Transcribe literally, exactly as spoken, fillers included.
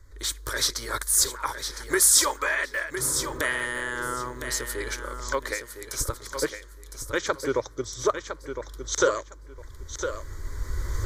Ich breche die Aktion ab. Mission beendet. Mission beendet. Mission fehlgeschlagen. Okay, das darf nicht passieren. Ich hab dir doch gesagt. Ich hab dir doch gesagt.